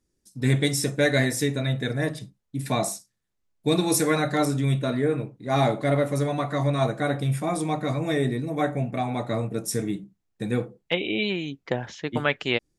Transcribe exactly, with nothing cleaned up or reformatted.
De repente você pega a receita na internet e faz. Quando você vai na casa de um italiano, ah, o cara vai fazer uma macarronada. Cara, quem faz o macarrão é ele. Ele não vai comprar um macarrão para te servir, entendeu? Eita, sei E, como é que é.